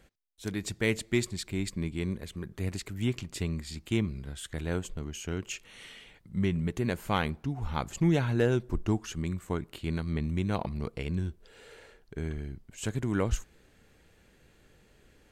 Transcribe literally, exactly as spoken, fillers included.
Så det er tilbage til business casen igen. Altså, det her, det skal virkelig tænkes igennem, der skal laves noget research. Men med den erfaring, du har, hvis nu jeg har lavet et produkt, som ingen folk kender, men minder om noget andet, øh, så kan du vel også